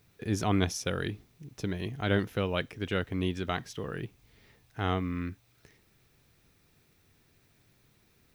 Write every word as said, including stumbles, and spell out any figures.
is unnecessary to me. I don't feel like the Joker needs a backstory. Um,